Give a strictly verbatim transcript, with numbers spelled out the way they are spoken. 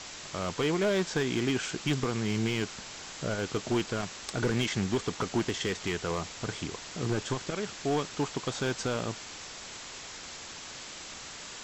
появляется, и лишь избранные имеют какой-то ограниченный доступ к какой-то части этого архива. Значит, во-вторых, по то, что касается